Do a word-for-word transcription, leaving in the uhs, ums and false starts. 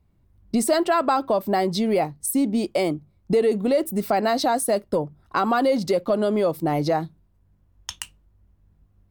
The Central Bank of Nigeria (C B N) dey regulate the financial sector and manage the economy of Naija.